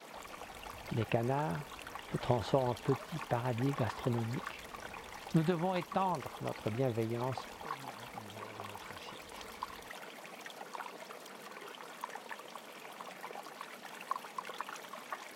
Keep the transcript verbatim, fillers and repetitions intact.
Les canards se transforment en petits paradis gastronomiques. Nous devons étendre notre bienveillance